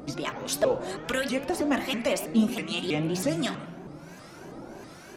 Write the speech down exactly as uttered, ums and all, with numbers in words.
de agosto. Proyectos emergentes, ingeniería en diseño.